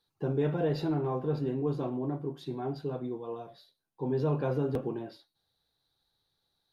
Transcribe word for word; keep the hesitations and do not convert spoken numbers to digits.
També apareixen en altres llengües del món aproximants labiovelars, com és el cas del japonès.